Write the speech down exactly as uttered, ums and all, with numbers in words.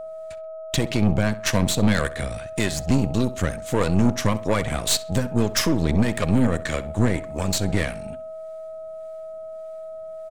Taking Back Trump's America is the blueprint for a new Trump White House that will truly make America great once again.